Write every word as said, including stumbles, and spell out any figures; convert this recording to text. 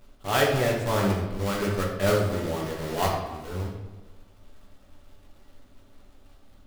I can't find employment for everyone in Washington.